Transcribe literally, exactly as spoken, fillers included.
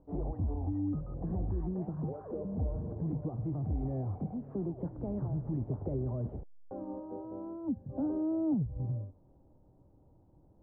Radio Libre. Tous les soirs dès vingt et une heures. Diffoulé sur Skyrock. Diffoulé sur Skyrock.